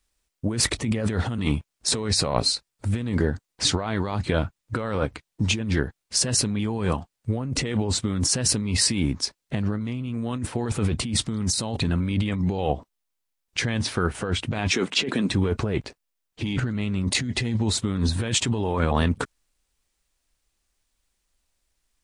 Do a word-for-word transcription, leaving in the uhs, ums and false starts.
Whisk together honey, soy sauce, vinegar, sriracha, garlic, ginger, sesame oil, one tablespoon sesame seeds, and remaining one-fourth of a teaspoon salt in a medium bowl. Transfer first batch of chicken to a plate. Heat remaining two tablespoons vegetable oil and cook.